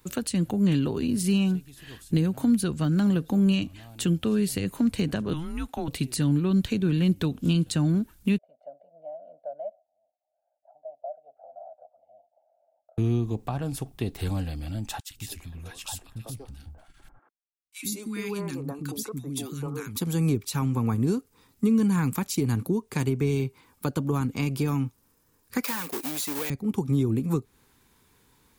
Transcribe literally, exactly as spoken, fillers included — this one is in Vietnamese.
phát triển công nghệ lỗi riêng. Nếu không dựa vào năng lực công nghệ, chúng tôi sẽ không thể đáp ứng nhu cầu thị trường luôn thay đổi liên tục nhanh chóng như 그 빠른 속도에 대응하려면은 자체 기술력을 가지고 있어야 됩니다. Trong doanh nghiệp trong và ngoài nước, như Ngân hàng Phát triển Hàn Quốc K D B và tập đoàn Aegeon, khách hàng của u xê Ware cũng thuộc nhiều lĩnh vực.